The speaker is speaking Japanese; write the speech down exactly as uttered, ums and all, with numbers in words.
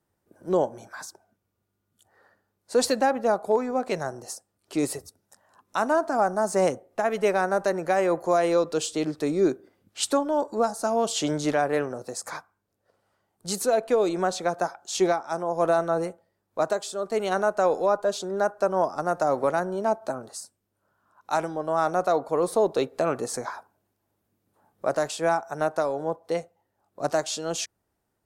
のを見ます。そしてダビデはこういうわけなんです。きゅう節。あなたはなぜダビデがあなたに害を加えようとしているという人の噂を信じられるのですか？実は今日今しがた、主があの洞穴で私の手にあなたをお渡しになったのをあなたはご覧になったのです。ある者はあなたを殺そうと言ったのですが、私はあなたを思って私の主